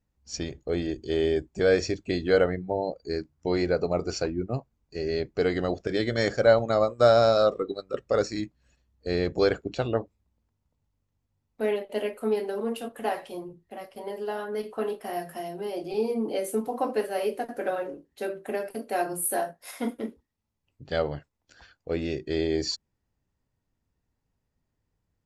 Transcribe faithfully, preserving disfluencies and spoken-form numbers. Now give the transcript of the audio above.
Sí, oye, eh, te iba a decir que yo ahora mismo eh, voy a ir a tomar desayuno, eh, pero que me gustaría que me dejara una banda a recomendar para así eh, poder escucharla. Bueno, te recomiendo mucho Kraken. Kraken es la banda icónica de acá de Medellín. Es un poco pesadita, pero bueno, yo creo que te va a gustar. Ya, bueno. Oye,